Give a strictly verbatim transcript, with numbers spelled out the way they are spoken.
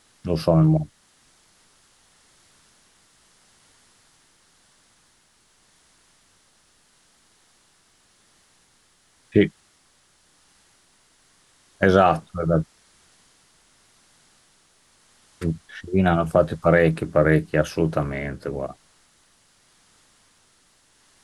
Lo so, mo- sì, esatto, esatto. Sì, ne hanno fatti parecchi, parecchi, assolutamente, guarda.